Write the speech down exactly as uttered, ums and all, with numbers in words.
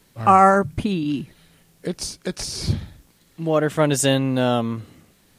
R P. It's it's. Waterfront is in um,